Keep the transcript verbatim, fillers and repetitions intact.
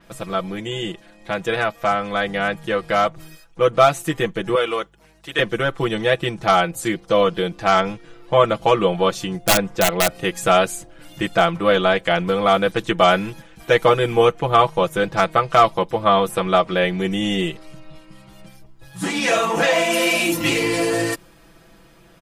สำหรับมื้อนี้ท่านจะได้รับฟังรายงานเกี่ยวกับรถบัสที่เต็มไปด้วยรถที่เต็มไปด้วยผู้ยังย้ายถิ่นฐานสืบต่อเดินทางฮอดนครหลวงวอชิงตันจากรัฐเท็กซัสติดตามด้วยรายการเมืองลาวในปัจจุบันแต่ก่อนอื่นหมดพวกเราขอเชิญทานฟังข่าวของพวกเราสำหรับแรงมื้อนี้